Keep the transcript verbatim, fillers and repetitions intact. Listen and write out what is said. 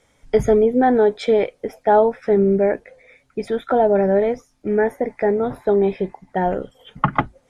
Esa misma noche, Stauffenberg y sus colaboradores más cercanos son ejecutados.